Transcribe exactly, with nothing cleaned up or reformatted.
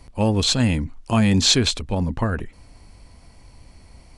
All the same, I insist upon the party.